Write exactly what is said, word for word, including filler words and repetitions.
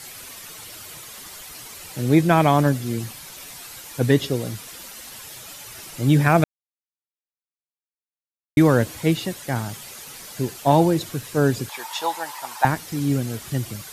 And we've not honored you habitually. And you haven't. You are a patient God who always prefers that your children come back to you in repentance.